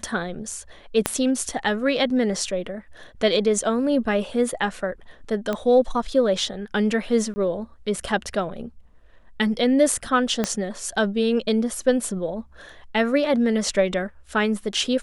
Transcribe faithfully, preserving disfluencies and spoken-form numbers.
times, it seems to every administrator that it is only by his effort that the whole population under his rule is kept going. And in this consciousness of being indispensable, every administrator finds the chief